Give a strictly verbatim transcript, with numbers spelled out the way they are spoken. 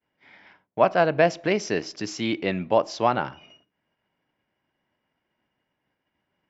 What are the best places to see in Botswana?